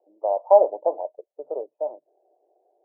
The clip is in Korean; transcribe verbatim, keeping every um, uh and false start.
뭔가 파악을 못한 것 같아요. 스스로의 취향을.